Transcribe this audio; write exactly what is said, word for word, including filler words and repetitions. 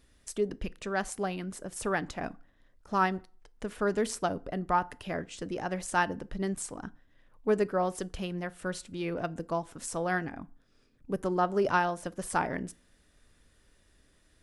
through the picturesque lanes of Sorrento, climbed the further slope, and brought the carriage to the other side of the peninsula, where the girls obtained their first view of the Gulf of Salerno, with the lovely Isles of the Sirens